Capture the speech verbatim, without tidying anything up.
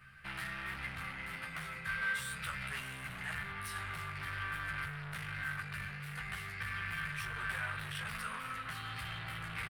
Je regarde et j'attends, et